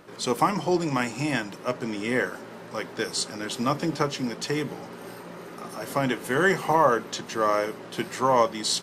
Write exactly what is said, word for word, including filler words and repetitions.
So if I'm holding my hand up in the air like this and there's nothing touching the table, I find it very hard to drive to draw these